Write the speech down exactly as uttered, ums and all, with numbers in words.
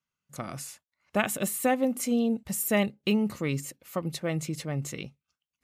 class. That's a seventeen percent increase from twenty twenty.